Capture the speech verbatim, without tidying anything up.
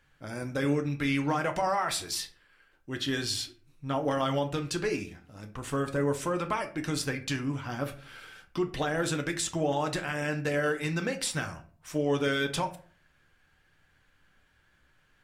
and they wouldn't be right up our arses, which is not where I want them to be. I'd prefer if they were further back, because they do have good players and a big squad, and they're in the mix now for the top